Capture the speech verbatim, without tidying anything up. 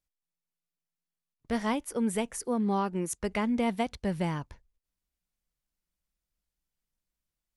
Bereits um sechs Uhr morgens begann der Wettbewerb.